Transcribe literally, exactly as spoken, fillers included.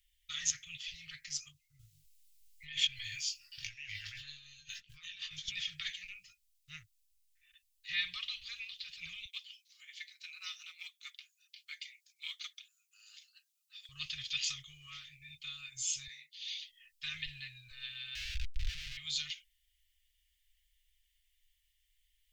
عايز اكون فيه مركز اكتر مية في المية. جميل جميل. آه اللي حببني في الباك اند هي برضه غير نقطه ان هو مطلوب، فكره ان انا انا معجب بالباك اند، معجب بالحوارات اللي بتحصل جوه، ان انت ازاي تعمل لليوزر